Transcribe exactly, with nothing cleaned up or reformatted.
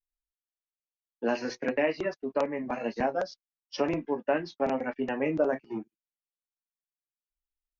Les estratègies totalment barrejades són importants per al refinament de l'equilibri.